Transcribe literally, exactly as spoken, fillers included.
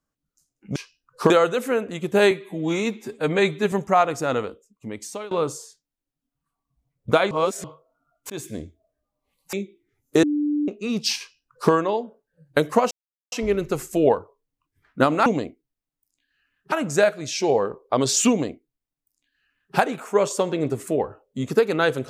They are different. You can take wheat and make different products out of it. You can make soilas, daihus, tisni. Each kernel and crushing it into four. Now I'm not assuming, not exactly sure, I'm assuming. How do you crush something into four? You can take a knife and cut